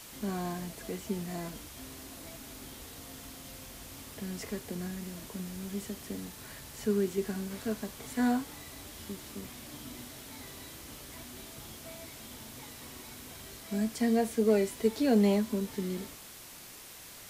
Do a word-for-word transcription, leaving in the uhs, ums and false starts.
ああ懐かしいな。楽しかったな。でもこのムービー撮影もすごい時間がかかってさ、そうそう、まーちゃんがすごい素敵よね、本当に。